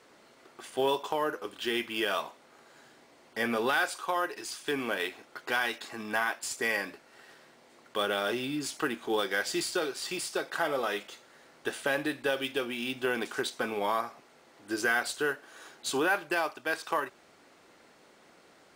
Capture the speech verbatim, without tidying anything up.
foil card of J B L. And the last card is Finlay, a guy I cannot stand. But uh, he's pretty cool, I guess. He stuck, he stuck kind of like defended W W E during the Chris Benoit disaster. So without a doubt, the best card